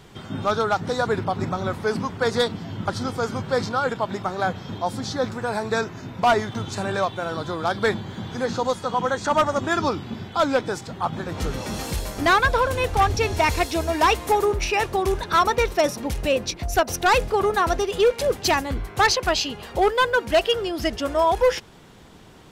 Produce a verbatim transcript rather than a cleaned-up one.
নজর রাখতেই হবে রিপাবলিক বাংলার ফেসবুক পেজে। আর শুধু ফেসবুক পেজ নয়, রিপাবলিক বাংলার অফিসিয়াল টুইটার হ্যান্ডেল বা ইউটিউব চ্যানেলেও আপনারা নজর রাখবেন দিনের সমস্ত খবরের সবার প্রথম নির্ভুল আর লেটেস্ট আপডেটের জন্য। নানা ধরনের কন্টেন্ট দেখার জন্য লাইক করুন, শেয়ার করুন আমাদের ফেসবুক পেজ, সাবস্ক্রাইব করুন আমাদের ইউটিউব চ্যানেল, পাশাপাশি অন্যান্য ব্রেকিং নিউজের জন্য অবশ্যই